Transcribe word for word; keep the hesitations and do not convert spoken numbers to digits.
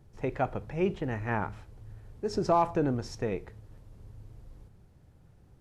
take up a page and a half. This is often a mistake.